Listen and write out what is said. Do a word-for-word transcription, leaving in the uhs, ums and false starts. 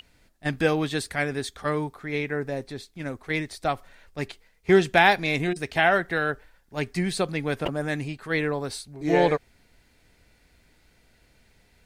And Bill was just kind of this co-creator that just, you know, created stuff like, here's Batman, here's the character, like do something with him. And then he created all this world. Yeah.